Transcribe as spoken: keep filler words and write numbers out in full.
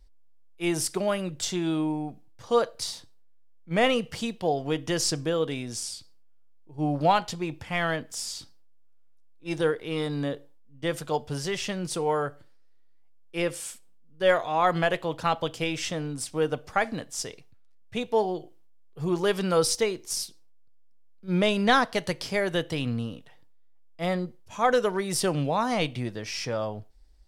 is going to put many people with disabilities who want to be parents either in difficult positions, or if there are medical complications with a pregnancy. People who live in those states may not get the care that they need. And part of the reason why I do this show